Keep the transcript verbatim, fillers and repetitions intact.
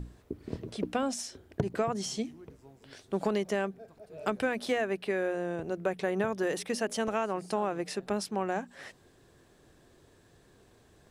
qui pince les cordes ici. Donc on était un, un peu inquiet avec euh, notre backliner de est-ce que ça tiendra dans le temps avec ce pincement-là.